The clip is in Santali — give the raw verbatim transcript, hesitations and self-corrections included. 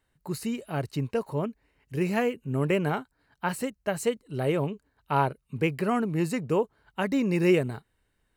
ᱠᱩᱥᱤ ᱟᱨ ᱪᱤᱱᱛᱟᱹ ᱠᱷᱚᱱ ᱨᱤᱦᱟᱹᱭ ᱾ ᱱᱚᱸᱰᱮᱱᱟᱜ ᱟᱥᱮᱡ ᱛᱟᱥᱮᱡ ᱞᱟᱭᱚᱝ ᱟᱨ ᱵᱮᱠᱜᱨᱟᱣᱩᱱᱰ ᱢᱤᱣᱡᱤᱠ ᱫᱚ ᱟᱹᱰᱤ ᱱᱤᱨᱟᱹᱭ ᱟᱱᱟᱜ ᱾